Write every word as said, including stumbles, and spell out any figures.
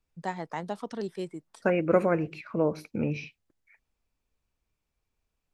بتاعها اتعلمتها الفترة اللي فاتت. طيب برافو عليكي، خلاص ماشي.